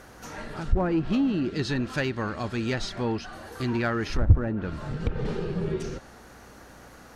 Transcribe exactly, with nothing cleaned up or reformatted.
Why he is in favour of a yes vote in the Irish referendum.